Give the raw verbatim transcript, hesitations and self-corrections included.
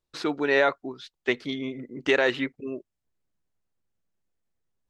seu boneco, tem que interagir com.